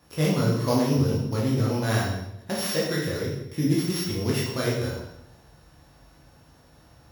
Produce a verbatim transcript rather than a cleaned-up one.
came home from England when a young man, as secretary to this distinguished Quaker.